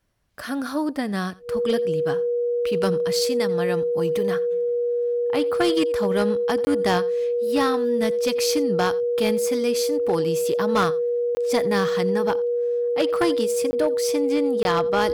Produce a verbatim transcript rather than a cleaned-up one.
ꯈꯪꯍꯧꯗꯅ ꯊꯣꯛꯂꯛꯂꯤꯕ ꯐꯤꯚꯝ ꯑꯁꯤꯅ ꯃꯔꯝ ꯑꯣꯏꯗꯨꯅ ꯑꯩꯈꯣꯏꯒꯤ ꯊꯧꯔꯝ ꯑꯗꯨꯗ ꯌꯥꯝꯅ ꯆꯦꯛꯁꯤꯟꯕ ꯀꯦꯟꯁꯦꯜꯂꯦꯁꯟ ꯄꯣꯂꯤꯁꯤ ꯑꯃ ꯆꯠꯅꯍꯟꯅꯕ ꯑꯩꯈꯣꯏꯒꯤ ꯁꯤꯟꯗꯣꯛ ꯁꯤꯟꯖꯤꯟ ꯌꯥꯕ